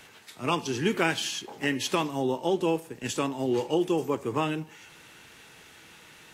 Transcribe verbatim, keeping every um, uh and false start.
Ramses Lucas en Stan Olle Althoff. En Stan Olle Althoff wordt vervangen